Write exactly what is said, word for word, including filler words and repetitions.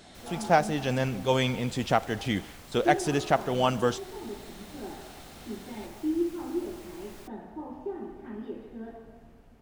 This week's passage and then going into chapter two. So Exodus chapter one, verse